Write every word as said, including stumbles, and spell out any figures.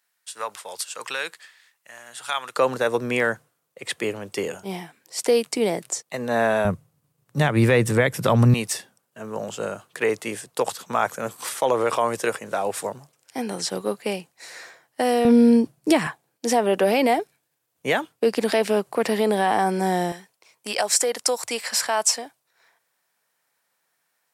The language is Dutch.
Als het wel bevalt, is ook leuk. Uh, zo gaan we de komende tijd wat meer experimenteren. Ja, stay tuned. En uh, nou, wie weet werkt het allemaal niet. Dan hebben we onze creatieve tocht gemaakt. En dan vallen we gewoon weer terug in de oude format. En dat is ook oké. Okay. Um, ja, dan zijn we er doorheen, hè? Ja. Wil ik je nog even kort herinneren aan uh, die Elfstedentocht die ik ga schaatsen?